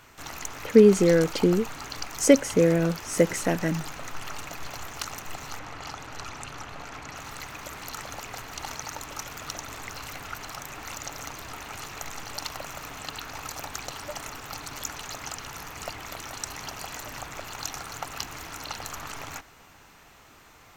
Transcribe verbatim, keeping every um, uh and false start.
three zero two, six zero six seven.